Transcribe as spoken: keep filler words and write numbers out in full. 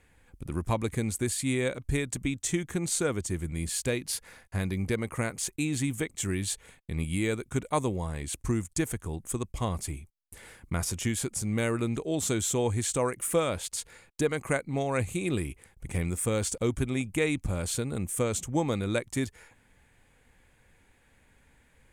But the Republicans this year appeared to be too conservative in these states, handing Democrats easy victories in a year that could otherwise prove difficult for the party. Massachusetts and Maryland also saw historic firsts. Democrat Maura Healey became the first openly gay person and first woman elected